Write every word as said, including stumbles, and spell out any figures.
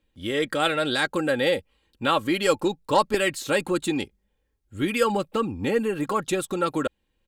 ఏ కారణం లేకుండానే నా వీడియోకు కాపీరైట్ స్ట్రైక్ వచ్చింది. వీడియో మొత్తం నేనే రికార్డ్ చేసుకున్నా కూడా.